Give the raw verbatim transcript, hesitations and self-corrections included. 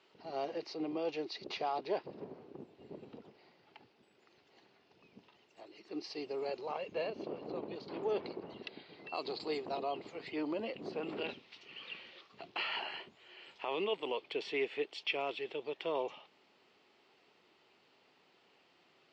Uh, it's an emergency charger. And you can see the red light there, so it's obviously working. I'll just leave that on for a few minutes and uh, have another look to see if it's charged it up at all.